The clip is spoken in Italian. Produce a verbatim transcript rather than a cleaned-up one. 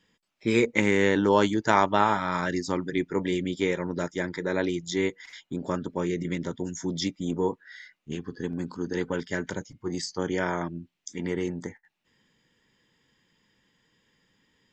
e eh, lo aiutava a risolvere i problemi che erano dati anche dalla legge, in quanto poi è diventato un fuggitivo e potremmo includere qualche altro tipo di storia mh, inerente.